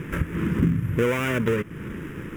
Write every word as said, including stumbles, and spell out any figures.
reliably.